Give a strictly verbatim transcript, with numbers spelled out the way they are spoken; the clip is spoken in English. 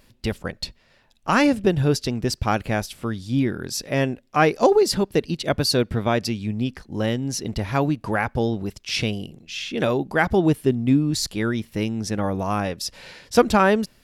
different. I have been hosting this podcast for years, and I always hope that each episode provides a unique lens into how we grapple with change. You know, grapple with the new scary things in our lives. Sometimes